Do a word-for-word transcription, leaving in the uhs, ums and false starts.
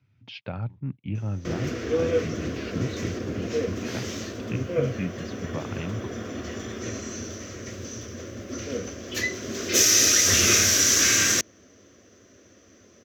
Staaten ihrerseits halten Entschlüsse wie in Kraft treten dieses Übereinkommens.